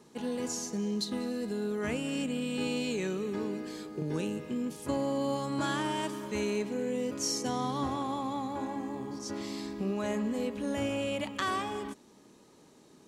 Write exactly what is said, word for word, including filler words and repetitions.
Listen to the radio, waiting for my favorite songs. When they played, I